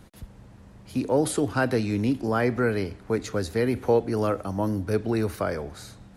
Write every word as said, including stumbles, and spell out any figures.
He also had a unique library which was very popular among bibliophiles.